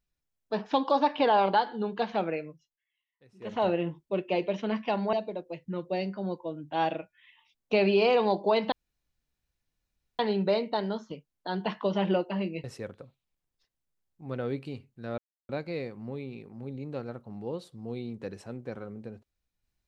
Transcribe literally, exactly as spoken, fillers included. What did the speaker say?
Pues son cosas que la verdad nunca sabremos, Es nunca cierto. sabremos, porque hay personas que han muerto, pero pues no pueden como contar que vieron o cuentan, inventan, no sé, tantas cosas locas en esto. Es cierto. Bueno, Vicky, la verdad que muy, muy lindo hablar con vos, muy interesante realmente